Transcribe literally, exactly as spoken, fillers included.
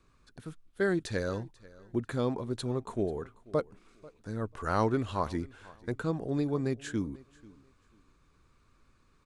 if a fairy tale would come of its own accord, but they are proud and haughty, and come only when they choose.